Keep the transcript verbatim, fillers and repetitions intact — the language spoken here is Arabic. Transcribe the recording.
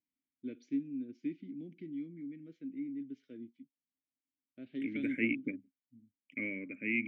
لابسين صيفي، ممكن يوم، يومين مثلًا إيه، نلبس خريفي. هل حقيقي إمم، ده فعلًا حقيقي الكلام ده؟ فعلًا. إمم. آه، ده حقيقي